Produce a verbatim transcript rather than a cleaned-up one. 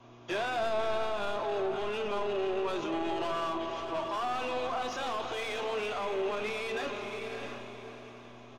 جاءوه الموت وزورا وقالوا أساطير الأولين